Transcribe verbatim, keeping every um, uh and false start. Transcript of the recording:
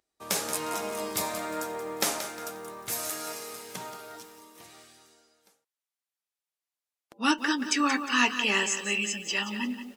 Welcome to our podcast, ladies and gentlemen.